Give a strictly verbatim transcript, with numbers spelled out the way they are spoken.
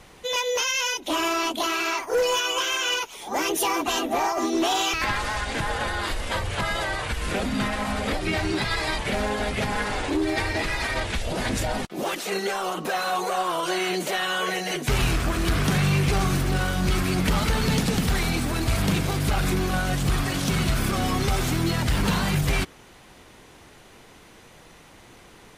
Mama Gaga, ooh la la, want your bedroom man. Mama Gaga, ooh la la, want your. What you know about rolling down in the deep? When your brain goes numb, you can call them mental freeze. When these people talk too much with that shit in slow motion, yeah, I feel.